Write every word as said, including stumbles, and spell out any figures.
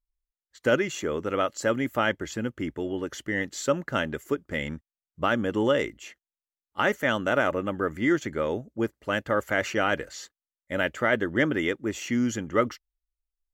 Studies show that about seventy-five percent of people will experience some kind of foot pain by middle age. I found that out a number of years ago with plantar fasciitis, and I tried to remedy it with shoes and drugstore.